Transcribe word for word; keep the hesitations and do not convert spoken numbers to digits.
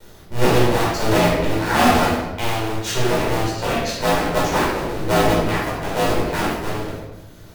really want to live in Africa and truly wants to explore the travel, really Africa, really California.